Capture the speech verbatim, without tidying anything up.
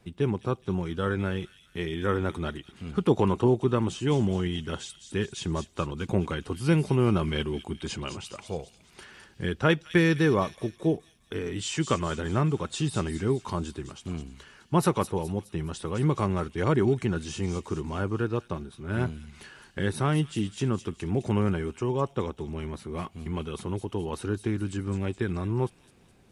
いても立ってもいられない、えー、いられなくなり、うん、ふとこのトーク魂を思い出してしまったので、今回突然このようなメールを送ってしまいました。えー、台北ではここ、えー、いっしゅうかんの間に何度か小さな揺れを感じていました。うん、まさかとは思っていましたが、今考えるとやはり大きな地震が来る前触れだったんですね。うん、えー、さんいちいちの時もこのような予兆があったかと思いますが、うん、今ではそのことを忘れている自分がいて何の